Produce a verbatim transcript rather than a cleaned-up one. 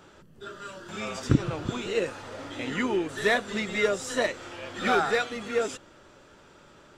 Yeah, and you will definitely be upset. You will definitely be upset.